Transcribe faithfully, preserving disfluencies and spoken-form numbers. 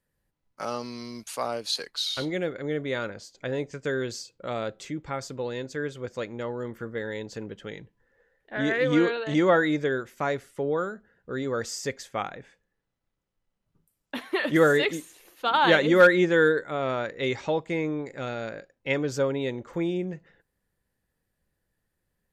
Um, five, six. I'm gonna I'm gonna be honest. I think that there's uh two possible answers with like no room for variance in between. All you right, you, what are they? You are either five four or you are six five. You are six five. Yeah, you are either uh, a hulking uh, Amazonian queen